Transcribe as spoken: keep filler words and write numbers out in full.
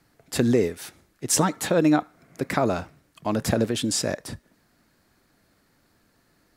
to live. It's like turning up the color on a television set.